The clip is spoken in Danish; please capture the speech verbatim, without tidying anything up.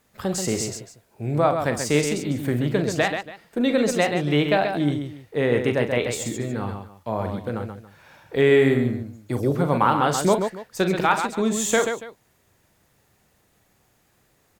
prinsesse. Hun var prinsesse i Fønikernes land. Fønikernes land ligger i øh, det, der i dag er Syrien og, og Libanon. Øh, Europa var meget, meget smuk, så den græske gud Zeus